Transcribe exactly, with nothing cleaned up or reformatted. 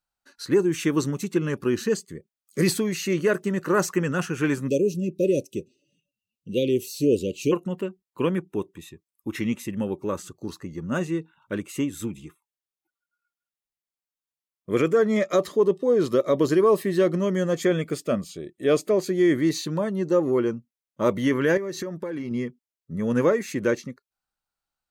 Следующее возмутительное происшествие, рисующее яркими красками наши железнодорожные порядки. Далее все зачеркнуто, кроме подписи. Ученик седьмого класса Курской гимназии Алексей Зудьев. В ожидании отхода поезда обозревал физиогномию начальника станции и остался ею весьма недоволен. Объявляю о сём по линии. Неунывающий дачник.